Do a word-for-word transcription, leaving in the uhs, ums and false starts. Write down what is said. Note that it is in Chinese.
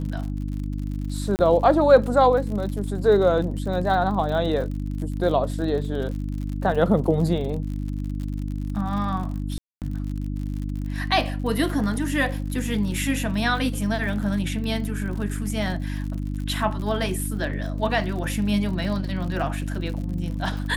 的。是的，而且我也不知道为什么，就是这个女生的家长，她好像也就是对老师也是感觉很恭敬。哦，哎，我觉得可能就是就是你是什么样类型的人，可能你身边就是会出现差不多类似的人。我感觉我身边就没有那种对老师特别恭敬的。